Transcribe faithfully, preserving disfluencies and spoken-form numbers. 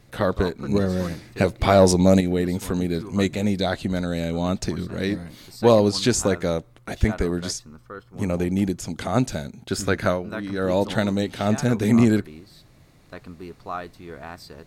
carpet and right, right. have piles of money waiting for me to make any documentary I want to, right? Well, it was just like a, I think they were just, you know, they needed some content. Just like how we are all trying to make content, they needed. That can be applied to your asset